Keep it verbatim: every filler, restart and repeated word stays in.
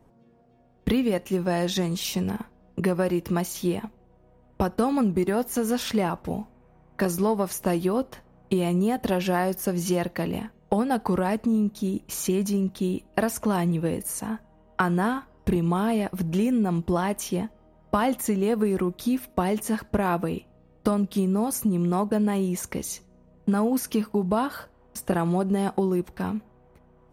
«Приветливая женщина», — говорит мосье. Потом он берется за шляпу. Козлова встает, и они отражаются в зеркале. Он аккуратненький, седенький, раскланивается. Она прямая, в длинном платье, пальцы левой руки в пальцах правой, тонкий нос немного наискось. На узких губах старомодная улыбка.